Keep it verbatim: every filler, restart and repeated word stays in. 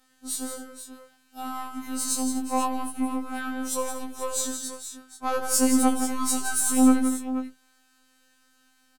This is also the problem of programming solving questions, but at the same time,